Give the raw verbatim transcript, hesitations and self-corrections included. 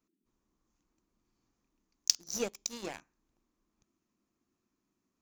едкий я